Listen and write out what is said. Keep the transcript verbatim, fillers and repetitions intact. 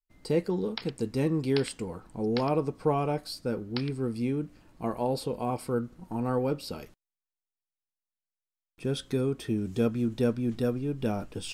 Take a look at the Den Gear Store. A lot of the products that we've reviewed are also offered on our website. Just go to w w w dot